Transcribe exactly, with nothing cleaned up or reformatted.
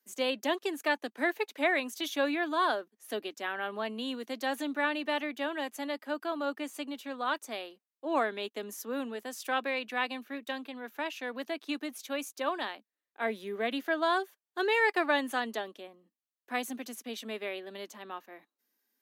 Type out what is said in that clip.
Today, Dunkin's got the perfect pairings to show your love. So get down on one knee with a dozen brownie batter donuts and a cocoa mocha signature latte. Or make them swoon with a strawberry dragon fruit Dunkin' refresher with a Cupid's Choice donut. Are you ready for love? America runs on Dunkin'. Price and participation may vary. Limited time offer.